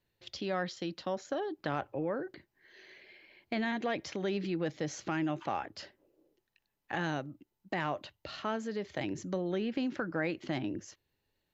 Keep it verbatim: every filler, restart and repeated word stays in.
T R C Tulsa dot org. And I'd like to leave you with this final thought uh, about positive things, believing for great things.